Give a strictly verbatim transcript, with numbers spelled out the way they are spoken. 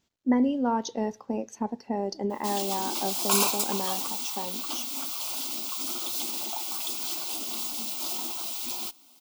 Many large earthquakes have occurred in the area of the Middle America Trench.